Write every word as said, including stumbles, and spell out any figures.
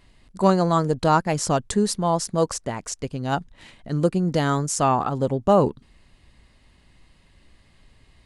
Going along the dock, I saw two small smokestacks sticking up, and looking down saw a little boat.